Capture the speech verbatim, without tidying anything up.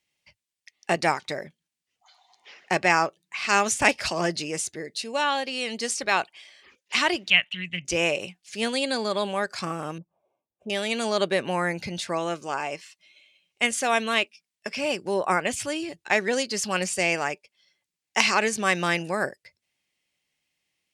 a doctor about how psychology is spirituality and just about how to get through the day feeling a little more calm, feeling a little bit more in control of life. And so I'm like, okay, well, honestly, I really just want to say, like, how does my mind work?